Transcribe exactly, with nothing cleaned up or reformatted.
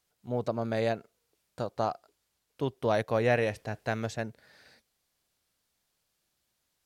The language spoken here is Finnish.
muutama meidän tota, tuttu aikoo järjestää tämmöisen